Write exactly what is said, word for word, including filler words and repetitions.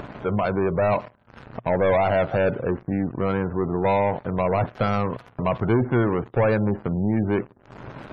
that might be about. Although I have had a few run-ins with the law in my lifetime. My producer was playing me some music